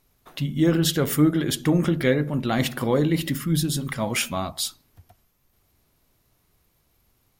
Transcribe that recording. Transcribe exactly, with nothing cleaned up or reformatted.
Die Iris der Vögel ist dunkelgelb und leicht gräulich, die Füße sind grauschwarz.